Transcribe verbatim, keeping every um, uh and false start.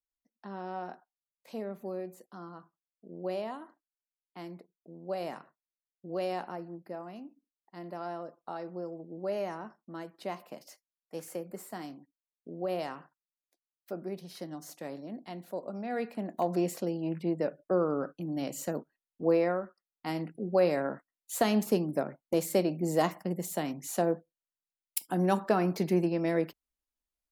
uh, pair of words are where and where. Where are you going? And I'll, I will wear my jacket. They said the same, wear, for British and Australian. And for American, obviously, you do the er in there. So wear and wear. Same thing, though. They said exactly the same. So I'm not going to do the American